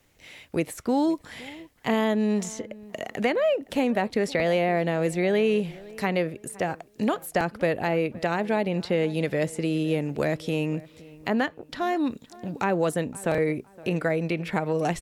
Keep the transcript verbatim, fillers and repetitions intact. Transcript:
with school. And then I came back to Australia and I was really kind of stuck, not stuck, but I dived right into university and working. And that time I wasn't so ingrained in travel. I